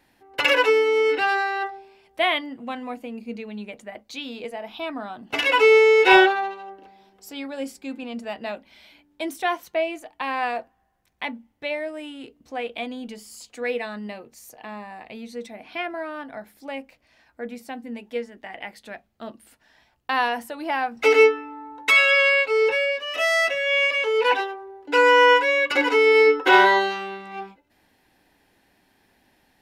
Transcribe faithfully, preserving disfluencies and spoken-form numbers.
Then, one more thing you can do when you get to that G is add a hammer on. So you're really scooping into that note. In Strathspeys, uh, I barely play any just straight on notes. Uh, I usually try to hammer on or flick or do something that gives it that extra oomph. Uh, so we have...